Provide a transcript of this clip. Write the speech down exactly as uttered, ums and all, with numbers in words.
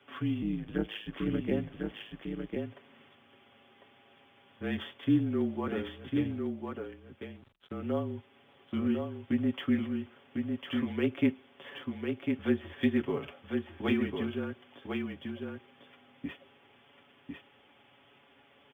free, let's dream again, let's dream again. I still know what I still know what I again. So now, so now we need to we, we need to make it to make it vis- visible. Vis- way visible. we do that, way we do that.